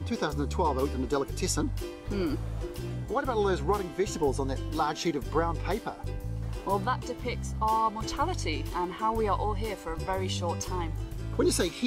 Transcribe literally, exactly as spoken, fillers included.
two thousand twelve I worked in a delicatessen. Hmm. What about all those rotting vegetables on that large sheet of brown paper? Well, that depicts our mortality and how we are all here for a very short time. When you say here,